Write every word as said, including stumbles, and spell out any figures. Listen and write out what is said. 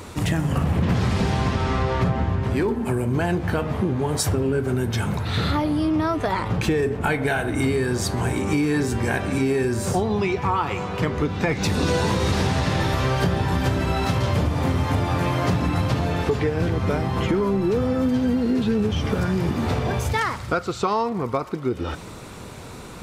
Jungle. You are a man cub who wants to live in a jungle. How do you know that? Kid, I got ears. My ears got ears. Only I can protect you. Forget about your worries and the strife. What's that? That's a song about the good life.